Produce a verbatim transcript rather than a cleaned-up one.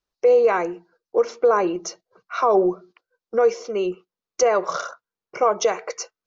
Beiau, wrth blaid, haw, noethni, dewch, project.